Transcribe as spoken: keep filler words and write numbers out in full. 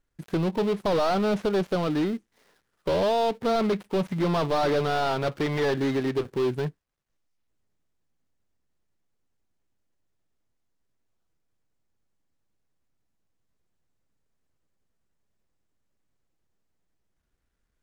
você nunca ouviu falar na seleção ali, só pra meio que conseguir uma vaga na, na Premier League ali depois, né?